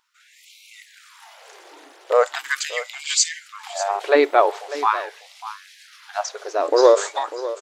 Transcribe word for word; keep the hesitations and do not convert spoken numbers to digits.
Uh, continue. Uh, play Battlefield five. That's because that was. What about, what about